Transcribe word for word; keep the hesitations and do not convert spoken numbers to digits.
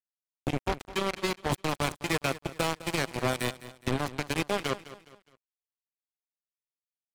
Le infezioni possono partire da tutt'altri e arrivare nel nostro territorio.